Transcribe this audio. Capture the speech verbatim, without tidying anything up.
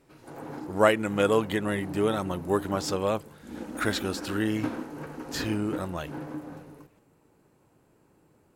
right in the middle, getting ready to do it. I'm like working myself up. Chris goes three, two, and I'm like,